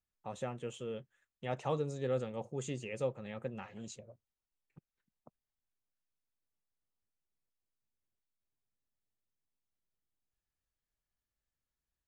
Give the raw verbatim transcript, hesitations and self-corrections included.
好像就是你要调整自己的整个呼吸节奏，可能要更难一些了。